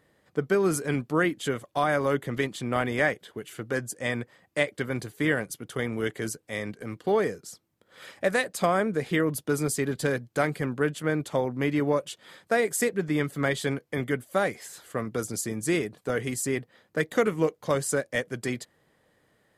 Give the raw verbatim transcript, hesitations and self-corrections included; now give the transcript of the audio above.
The bill is in breach of I L O Convention ninety-eight, which forbids an act of interference between workers and employers. At that time, the Herald's business editor Duncan Bridgman told Media Watch they accepted the information in good faith from Business N Z, though he said they could have looked closer at the details.